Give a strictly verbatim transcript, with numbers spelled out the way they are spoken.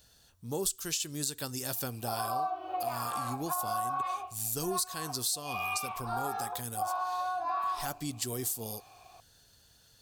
most Christian music on the F M dial, uh, you will find those kinds of songs that promote that kind of happy, joyful.